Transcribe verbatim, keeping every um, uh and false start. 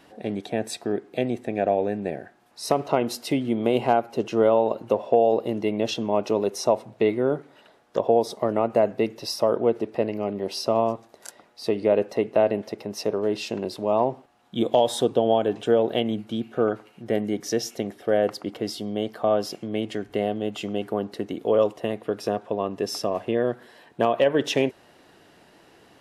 and you can't screw anything at all in there. Sometimes too, you may have to drill the hole in the ignition module itself bigger. The holes are not that big to start with, depending on your saw, so you got to take that into consideration as well. You also don't want to drill any deeper than the existing threads, because you may cause major damage. You may go into the oil tank, for example, on this saw here. Now every chain